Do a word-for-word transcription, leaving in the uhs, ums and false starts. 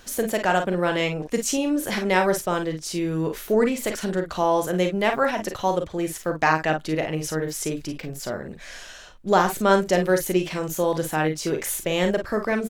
Since it got up and running, the teams have now responded to four thousand six hundred calls, and they've never had to call the police for backup due to any sort of safety concern. Last month, Denver City Council decided to expand the program's